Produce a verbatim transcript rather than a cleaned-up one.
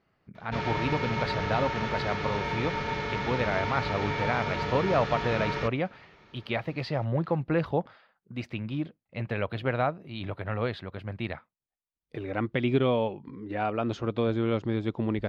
han ocurrido, que nunca se han dado, que nunca se han producido, que pueden además adulterar la historia o parte de la historia y que hace que sea muy complejo distinguir entre lo que es verdad y lo que no lo es, lo que es mentira. El gran peligro, ya hablando sobre todo desde los medios de comunicación,